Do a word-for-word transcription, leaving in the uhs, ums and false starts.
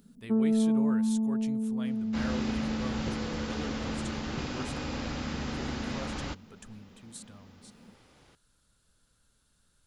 They wasted o'er a scorching flame the marrow of his bones, but the miller posted and bursted, for he crushed him between two stones.